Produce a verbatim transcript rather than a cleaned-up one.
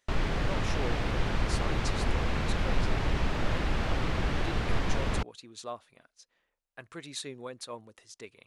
Not sure the scientist thought he was crazy. He didn't catch on to what he was laughing at, and pretty soon went on with his digging.